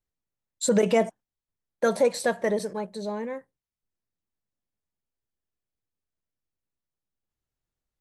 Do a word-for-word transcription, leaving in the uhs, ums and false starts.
So they get, they'll take stuff that isn't like designer?